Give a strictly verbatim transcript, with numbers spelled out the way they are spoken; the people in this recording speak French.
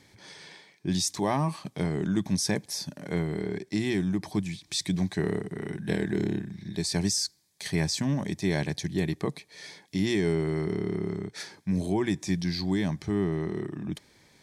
l'histoire, euh, le concept euh, et le produit, puisque donc euh, le, le, le service création était à l'atelier à l'époque, et euh, mon rôle était de jouer un peu euh, le